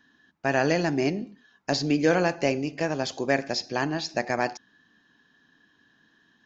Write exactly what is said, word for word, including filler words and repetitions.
Paral·lelament, es millora la tècnica de les cobertes planes d'acabat simple.